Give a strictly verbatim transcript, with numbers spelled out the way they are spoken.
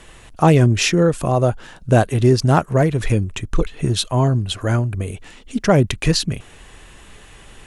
I am sure, father, that it is not right of him to put his arms round me. He tried to kiss me."